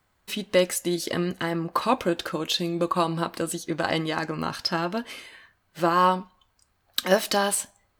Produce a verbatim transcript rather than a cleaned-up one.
Feedbacks, die ich in einem Corporate Coaching bekommen habe, das ich über ein Jahr gemacht habe, war öfters,